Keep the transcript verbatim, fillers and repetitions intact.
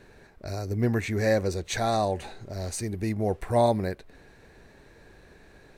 Uh, the memories you have as a child uh, seem to be more prominent.